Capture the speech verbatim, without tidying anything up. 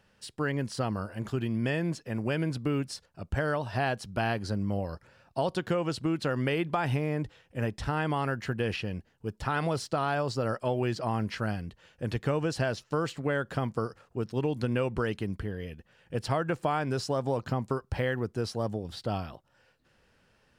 spring and summer, including men's and women's boots, apparel, hats, bags, and more. Altacovis boots are made by hand in a time-honored tradition with timeless styles that are always on trend. And Tecovas has first wear comfort with little to no break-in period. It's hard to find this level of comfort paired with this level of style.